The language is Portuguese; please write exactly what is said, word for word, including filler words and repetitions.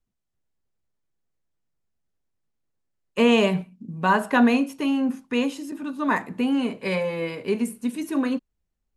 É, basicamente tem peixes e frutos do mar. Tem, é, eles dificilmente